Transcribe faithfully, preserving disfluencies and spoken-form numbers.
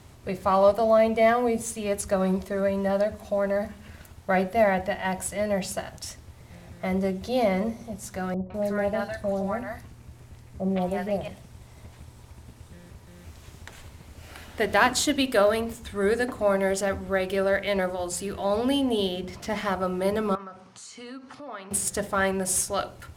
We follow the line down, we see it's going through another corner right there at the X-intercept. And again, it's going through another, another corner, corner and yet again. again. The dots should be going through the corners at regular intervals. You only need to have a minimum of two points to find the slope.